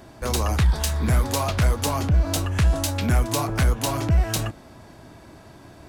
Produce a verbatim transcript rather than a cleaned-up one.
Never ever, never ever.